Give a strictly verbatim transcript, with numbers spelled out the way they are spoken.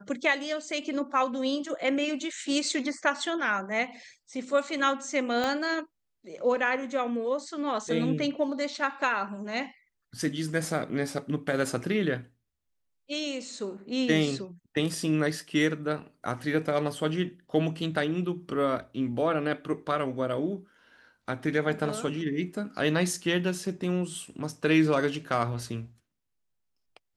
porque ali eu sei que no Pau do Índio é meio difícil de estacionar, né? Se for final de semana, horário de almoço, nossa, não tem Tem, como deixar carro, né? você diz nessa, nessa, no pé dessa trilha? Isso, Tem, isso. tem sim na esquerda. A trilha tá lá na sua di... como quem tá indo para embora, né, pro- para o Guaraú, a trilha vai estar na sua Aham. direita. Aí na esquerda você tem uns umas três vagas de carro assim.